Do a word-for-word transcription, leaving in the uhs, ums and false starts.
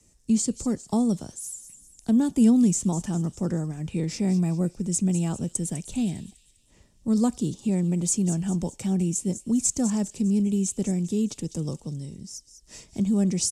You support all of us. I'm not the only small-town reporter around here sharing my work with as many outlets as I can. We're lucky here in Mendocino and Humboldt counties that we still have communities that are engaged with the local news and who understand